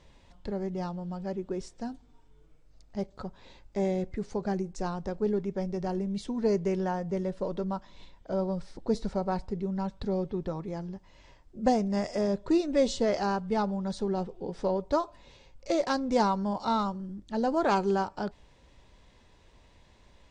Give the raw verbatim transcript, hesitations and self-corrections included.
vediamo magari questa, ecco, è più focalizzata, quello dipende dalle misure della, delle foto, ma uh, questo fa parte di un altro tutorial. Bene, eh, qui invece abbiamo una sola foto e andiamo a, a lavorarla a